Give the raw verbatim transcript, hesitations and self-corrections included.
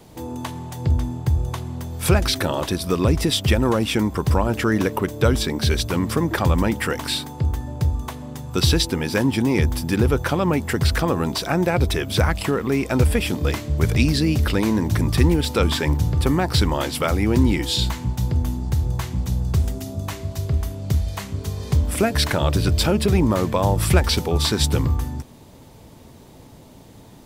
FlexCart is the latest generation proprietary liquid dosing system from ColorMatrix. The system is engineered to deliver ColorMatrix colorants and additives accurately and efficiently with easy, clean and continuous dosing to maximize value in use. FlexCart is a totally mobile, flexible system.